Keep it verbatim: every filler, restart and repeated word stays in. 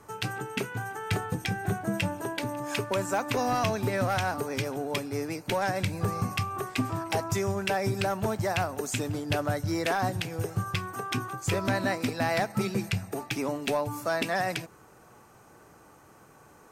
Wenzako waolewa we uolewi kwani we? Ati una ila moja usemi na majirani we? Sema na ila ya pili ukiongwa ufanani.